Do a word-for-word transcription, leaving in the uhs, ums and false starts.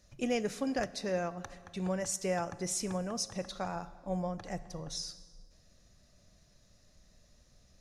Il est le fondateur du monastère de Simonos Petra au mont Athos.